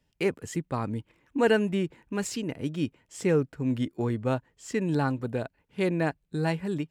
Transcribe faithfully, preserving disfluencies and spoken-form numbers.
App ꯑꯁꯤ ꯄꯥꯝꯃꯤ ꯃꯔꯝꯗꯤ ꯃꯁꯤꯅ ꯑꯩꯒꯤ ꯁꯦꯜ-ꯊꯨꯝꯒꯤ ꯑꯣꯏꯕ ꯁꯤꯟ-ꯂꯥꯡꯕꯗ ꯍꯦꯟꯅ ꯂꯥꯏꯍꯜꯂꯤ꯫